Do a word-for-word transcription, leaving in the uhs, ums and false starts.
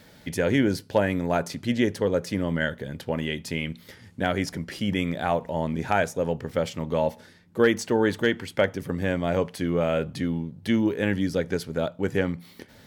detail. He was playing Lat- P G A Tour Latino America in twenty eighteen. Now he's competing out on the highest level of professional golf. Great stories, great perspective from him. I hope to uh, do do interviews like this with uh, with him